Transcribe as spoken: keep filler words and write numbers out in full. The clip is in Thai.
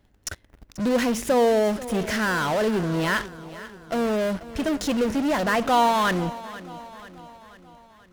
ดูไฮโซสีขาวอะไรอย่างเงี้ยเออพี่ต้องคิดลุคที่พี่อยากได้ก่อน